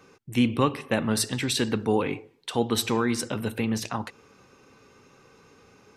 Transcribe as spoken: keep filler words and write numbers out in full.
The book that most interested the boy told the stories of the famous alchemists.